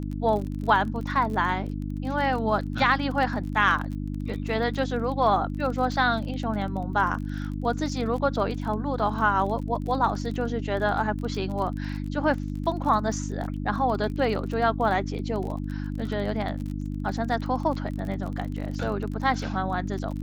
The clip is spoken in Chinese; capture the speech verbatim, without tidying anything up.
我玩不太来，因为我压力会很大，觉觉得就是如果比如说像英雄联盟吧，我自己如果走一条路的话，我我我老是就是觉得哎不行，我就会疯狂的死，然后我的队友就要过来解救我，就觉得有点好像在拖后腿的那种感觉，所以我就不太喜欢玩这种